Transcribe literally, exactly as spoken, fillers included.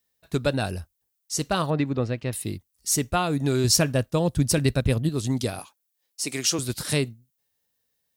banal. C'est pas un rendez-vous dans un café. C'est pas une salle d'attente ou une salle des pas perdus dans une gare. C'est quelque chose de très